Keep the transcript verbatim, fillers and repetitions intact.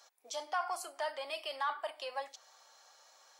जनता को सुविधा देने के नाम पर केवल